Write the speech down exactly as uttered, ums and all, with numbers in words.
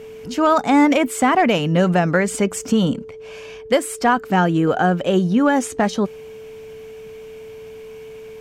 And it's Saturday, November sixteenth. The stock value of a U S special